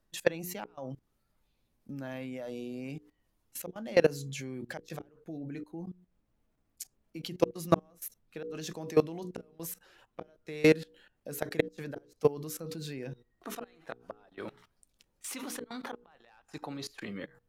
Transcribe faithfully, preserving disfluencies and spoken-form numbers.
diferencial, né? E aí são maneiras de cativar o público e que todos nós, criadores de conteúdo, lutamos para ter essa criatividade todo santo dia. Por falar em trabalho, se você não trabalhasse como streamer,